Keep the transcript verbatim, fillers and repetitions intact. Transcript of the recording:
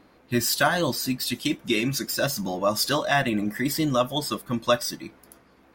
His style seeks to keep games accessible while still adding increasing levels of complexity.